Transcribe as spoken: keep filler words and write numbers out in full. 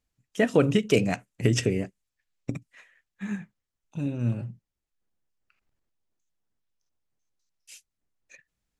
แค่คนที่เก่งอ่ะเฉยๆอ่ะเออ